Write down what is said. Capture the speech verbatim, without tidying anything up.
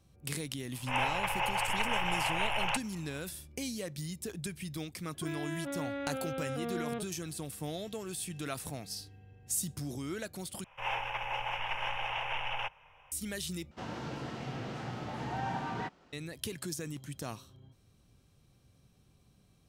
Greg et Elvina ont fait construire leur maison en deux mille neuf et y habitent depuis donc maintenant huit ans, accompagnés de leurs deux jeunes enfants dans le sud de la France. Si pour eux, la construction... S'imaginez quelques années plus tard.